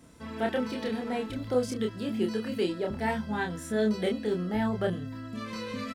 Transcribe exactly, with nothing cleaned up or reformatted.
Và trong chương trình hôm nay chúng tôi xin được giới thiệu tới quý vị giọng ca Hoàng Sơn đến từ Melbourne.